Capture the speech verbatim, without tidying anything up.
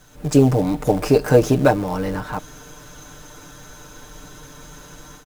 จริงผมผมเคยคิดแบบหมอเลยนะครับ